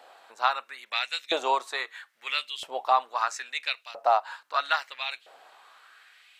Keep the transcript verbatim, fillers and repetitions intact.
इंसान अपनी इबादत के ज़ोर से बुलंद उस मुकाम को हासिल नहीं कर पाता। तो अल्लाह तबारक